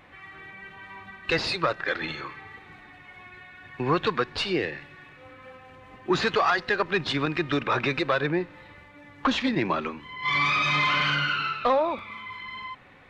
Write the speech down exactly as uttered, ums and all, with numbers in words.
कैसी बात कर रही हो? वो तो बच्ची है, उसे तो आज तक अपने जीवन के दुर्भाग्य के बारे में कुछ भी नहीं मालूम। ओह,